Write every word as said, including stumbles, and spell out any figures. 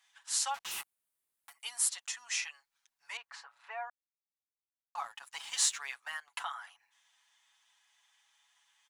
Such an institution makes a very part of the history of mankind.